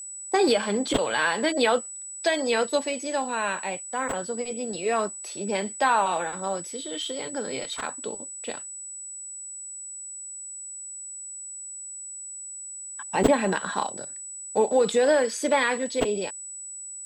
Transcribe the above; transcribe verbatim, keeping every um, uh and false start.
但也很久啦。那你要，但你要坐飞机的话，哎，当然了，坐飞机你又要提前到，然后其实时间可能也差不多这样。环境还蛮好的。我我觉得西班牙就这一点。